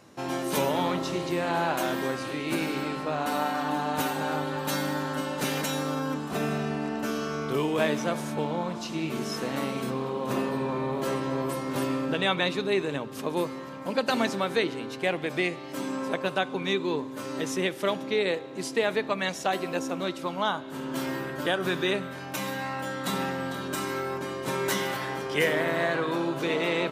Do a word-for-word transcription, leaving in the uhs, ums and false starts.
Fonte de águas vivas, Tu és a fonte, Senhor. Daniel, me ajuda aí, Daniel, por favor. Vamos cantar mais uma vez, gente? Quero beber. Você vai cantar comigo esse refrão, porque isso tem a ver com a mensagem dessa noite. Vamos lá? Quero beber. Quero beber.